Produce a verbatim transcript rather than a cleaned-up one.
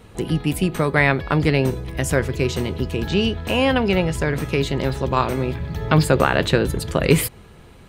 The E P T program, I'm getting a certification in E K G and I'm getting a certification in phlebotomy. I'm so glad I chose this place.